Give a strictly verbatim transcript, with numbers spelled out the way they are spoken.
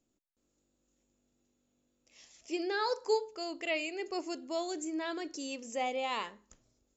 финал кубка украины по футболу динамо киев заря